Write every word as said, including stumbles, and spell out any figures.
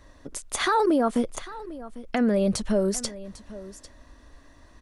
Tell me of it. Tell me of it. Emily interposed. Emily interposed.